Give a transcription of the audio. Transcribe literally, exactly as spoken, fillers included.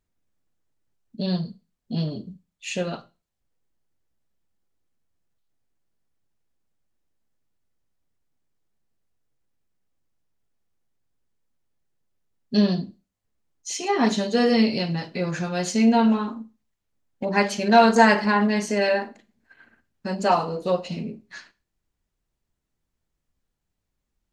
嗯嗯，是的。嗯，新海诚最近也没有什么新的吗？我还停留在他那些很早的作品里。